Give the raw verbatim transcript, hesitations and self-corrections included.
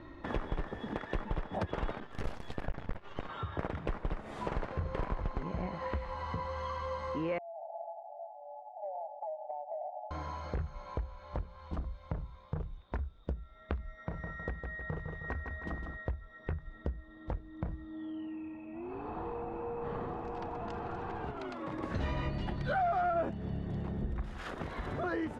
Yeah. Please!